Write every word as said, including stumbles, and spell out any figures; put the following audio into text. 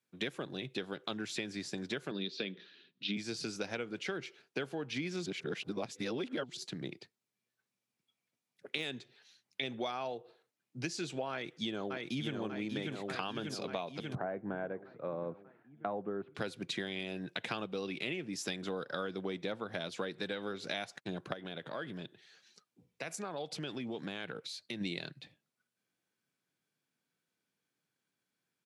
differently, different understands these things differently, is saying Jesus is the head of the church. Therefore, Jesus is the church, thus the elders to meet. And and while this is why, you know, even you know, when we make know, comments about the pragmatics of elders, Presbyterian, accountability, any of these things, or, or the way Dever has, right, that Dever's asking a pragmatic argument, that's not ultimately what matters in the end.